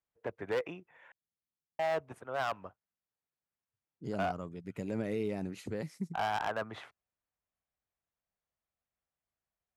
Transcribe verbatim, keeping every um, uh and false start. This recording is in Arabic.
ابتدائي لحد ثانويه عامه. يا آه نهار ابيض، بيكلمها ايه يعني؟ مش فاهم. آه انا مش